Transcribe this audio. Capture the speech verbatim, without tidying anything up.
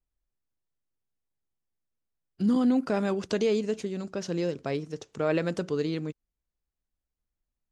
No, nunca, me gustaría ir, de hecho yo nunca he salido del país, de hecho probablemente podría ir muy...